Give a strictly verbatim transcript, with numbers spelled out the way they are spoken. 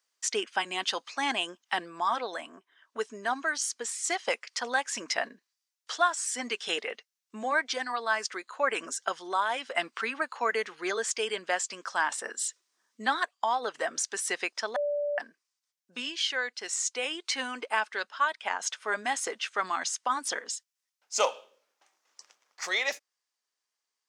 state financial planning and modeling with numbers specific to Lexington, plus syndicated, more generalized recordings of live and pre-recorded real estate investing classes, not all of them specific to Lexington. Be sure to stay tuned after the podcast for a message from our sponsors. So, creative